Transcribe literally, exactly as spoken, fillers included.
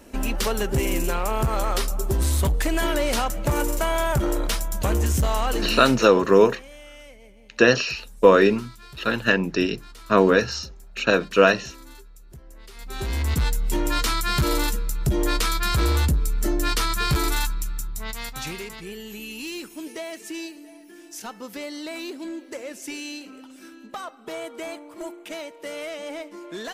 पल देना सुख नाले हापाता पांच साल Llanddowrwr, Dull, Boen, Llaenhendi, Hawys, Trefdraeth. ਜਿਹੜੇ ਵੇਲੀ ਹੁੰਦੇ ਸੀ ਸਭ ਵੇਲੇ ਹੀ ਹੁੰਦੇ ਸੀ ਬਾਬੇ ਦੇ ਖੋਖੇ ਤੇ